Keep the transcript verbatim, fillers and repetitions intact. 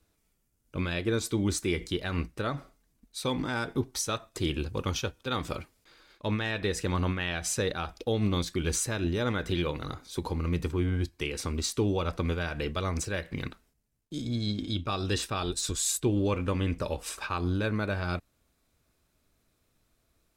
De äger en stor stek i Entra som är uppsatt till vad de köpte den för. Och med det ska man ha med sig att om de skulle sälja de här tillgångarna så kommer de inte få ut det som det står att de är värda i balansräkningen. I, i Balders fall så står de inte och faller med det här.